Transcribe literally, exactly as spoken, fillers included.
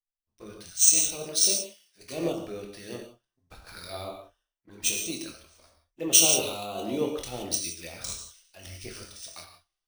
הרבה יותר שיח על הנושא, וגם הרבה יותר בקרה ממשלתית על התופעה. למשל, הניו יורק טיימס דיווח על היקף התופעה.